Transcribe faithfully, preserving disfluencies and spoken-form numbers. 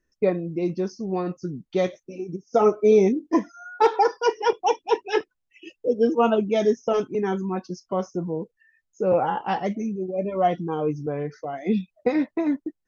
and they just want to get the, the song in. They just want to get the sun in as much as possible. So I, I think the weather right now is very fine.